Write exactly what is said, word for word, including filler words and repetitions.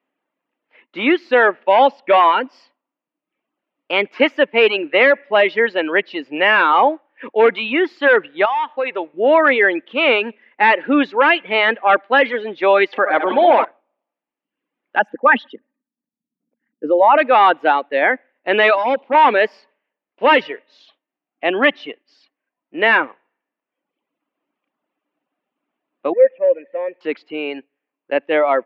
Do you serve false gods, anticipating their pleasures and riches now? Or do you serve Yahweh, the warrior and king, at whose right hand are pleasures and joys forevermore? That's the question. There's a lot of gods out there, and they all promise pleasures and riches now. But we're told in Psalm sixteen that there are